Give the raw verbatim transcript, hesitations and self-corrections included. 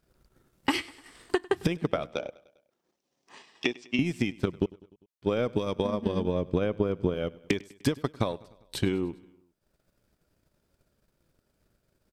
Think about that. It's easy to blah, blah, blah, blah, blah, blah, blah, blah, blah. It's difficult to